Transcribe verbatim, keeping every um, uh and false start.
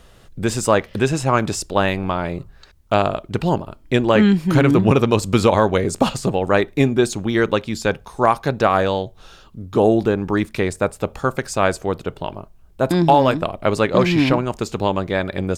this is like this is how I'm displaying my uh, diploma in like mm-hmm. kind of the one of the most bizarre ways possible, right? In this weird, like you said, crocodile golden briefcase that's the perfect size for the diploma. That's mm-hmm. all I thought. I was like, oh, mm-hmm. she's showing off this diploma again in this